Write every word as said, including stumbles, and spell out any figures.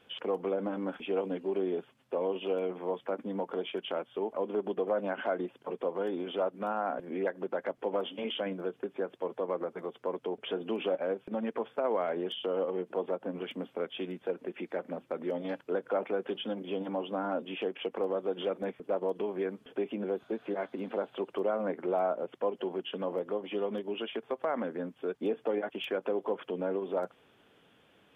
Problemem Zielonej Góry jest to, że w ostatnim okresie czasu od wybudowania hali sportowej żadna jakby taka poważniejsza inwestycja sportowa dla tego sportu przez duże S no nie powstała. Jeszcze poza tym, żeśmy stracili certyfikat na stadionie lekkoatletycznym, gdzie nie można dzisiaj przeprowadzać żadnych zawodów, więc w tych inwestycjach infrastrukturalnych dla sportu wyczynowego w Zielonej Górze się cofamy, więc jest to jakieś światełko w tunelu za